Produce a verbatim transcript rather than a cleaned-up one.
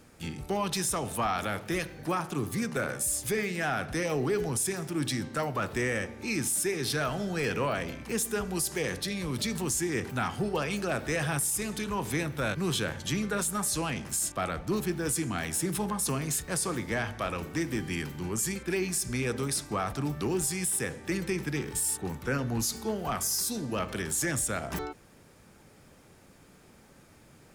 Pode salvar até quatro vidas. Venha até o Hemocentro de Taubaté e seja um herói. Estamos pertinho de você, na Rua Inglaterra cento e noventa, no Jardim das Nações. Para dúvidas e mais informações, é só ligar para o D D D doze, três seis dois quatro, doze setenta e três. Contamos com a sua presença.